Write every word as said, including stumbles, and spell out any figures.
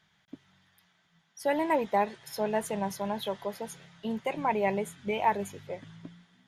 Suelen habitar solas en las zonas rocosas intermareales de arrecife.